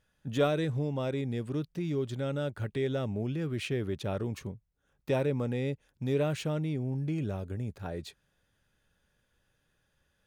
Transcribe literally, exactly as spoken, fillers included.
જ્યારે હું મારી નિવૃત્તિ યોજનાના ઘટેલા મૂલ્ય વિશે વિચારું છું, ત્યારે મને નિરાશાની ઊંડી લાગણી થાય છે.